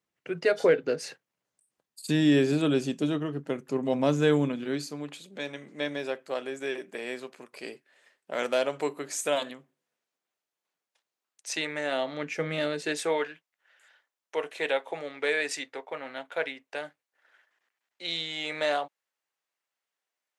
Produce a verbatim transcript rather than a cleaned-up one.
¿Tú te acuerdas? Sí, ese solecito yo creo que perturbó más de uno. Yo he visto muchos mene- memes actuales de, de eso porque la verdad era un poco extraño. Sí, me daba mucho miedo ese sol porque era como un bebecito con una carita y me da